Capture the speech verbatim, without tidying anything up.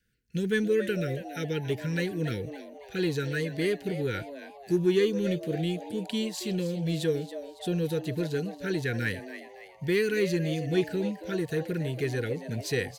November दानाव आबाद दैखांनाय उनाव फालिजानाय बे फोरबोआ गुबैयै मणिपुरनि कुकी-चिन-मिज' जनजातिफोरजों फालिजानाय बे रायजोनि मैखोम फालिथायफोरनि गेजेराव मोनसे।